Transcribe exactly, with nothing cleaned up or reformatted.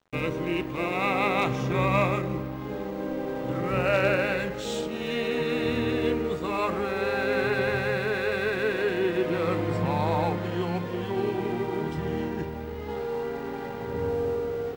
Earthly passion drench in the radiance of your beauty.